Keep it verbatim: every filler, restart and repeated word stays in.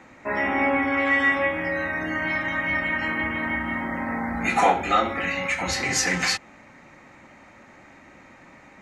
E qual o plano para a gente conseguir sair disso?